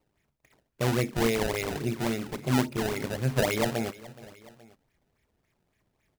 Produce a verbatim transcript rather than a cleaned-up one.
pues de que en su mente como que gracias a ella como